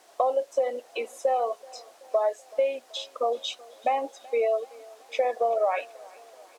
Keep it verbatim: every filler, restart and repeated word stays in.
Ollerton is served by Stagecoach Mansfield Travel Wright.